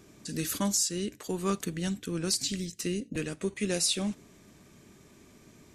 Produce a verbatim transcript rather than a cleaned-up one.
des Français provoque bientôt l'hostilité de la population.